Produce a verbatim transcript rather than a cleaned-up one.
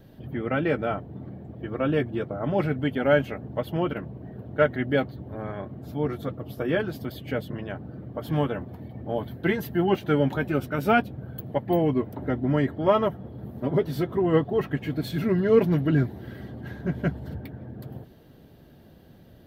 В феврале, да. В феврале где-то. А может быть и раньше. Посмотрим, как, ребят, сложатся обстоятельства сейчас у меня. Посмотрим. Вот. В принципе, вот что я вам хотел сказать по поводу, как бы, моих планов. Давайте закрою окошко. Что-то сижу, мерзну, блин.